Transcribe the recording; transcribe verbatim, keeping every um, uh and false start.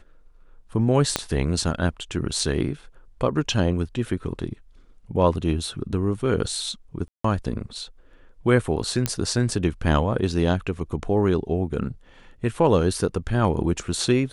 For moist things are apt to receive, but retain with difficulty, while it is the reverse with dry things. Wherefore, since the sensitive power is the act of a corporeal organ, it follows that the power which receives